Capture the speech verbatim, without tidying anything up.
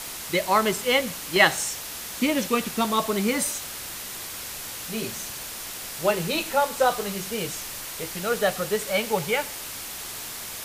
The arm is in. Yes. Peter is going to come up on his knees. When he comes up on his knees, if you notice that from this angle here,